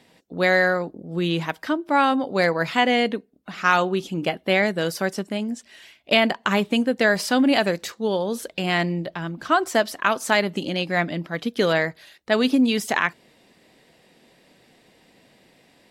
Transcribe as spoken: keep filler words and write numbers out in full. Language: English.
where we have come from, where we're headed, how we can get there, those sorts of things. And I think that there are so many other tools and um, concepts outside of the Enneagram in particular that we can use to act